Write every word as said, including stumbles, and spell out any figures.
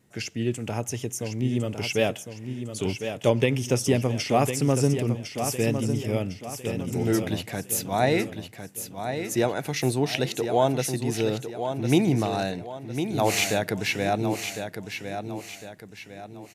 gespielt und da hat sich jetzt noch nie jemand beschwert. So, darum denke ich, dass die einfach im Schlafzimmer sind und das werden die nicht hören. Möglichkeit zwei. Sie haben einfach schon so schlechte Ohren, dass sie diese minimalen Lautstärkebeschwerden